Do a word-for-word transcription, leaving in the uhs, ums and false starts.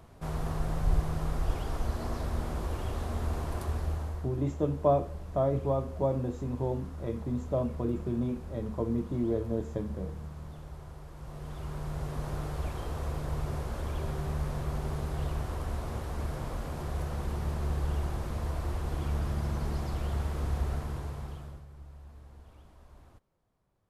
Woolliston Park, Thye Hua Kwan Nursing Home and Queenstown Polyclinic and Community Wellness Centre.